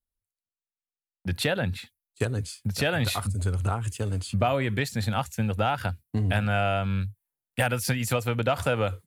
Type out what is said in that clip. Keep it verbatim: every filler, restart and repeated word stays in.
De challenge. Challenge. De challenge. De achtentwintig dagen challenge. Bouw je business in achtentwintig dagen. Mm. En um, ja, dat is iets wat we bedacht hebben.